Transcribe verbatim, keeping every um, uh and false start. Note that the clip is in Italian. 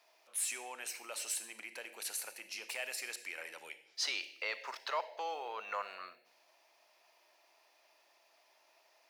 sulla sostenibilità di questa strategia. Che aria si respira lì da voi? Sì, e purtroppo non